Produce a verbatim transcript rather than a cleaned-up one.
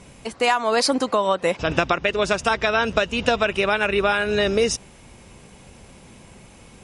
Te amo, beso en tu cogote. Santa Perpètua s'està quedant petita perquè van arribant més